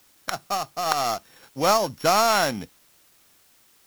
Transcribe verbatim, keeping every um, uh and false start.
Ha ha ha! Well done!